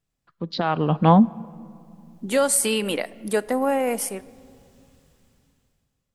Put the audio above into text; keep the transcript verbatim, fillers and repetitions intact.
escucharlos, ¿no? Yo sí, mira, yo te voy a decir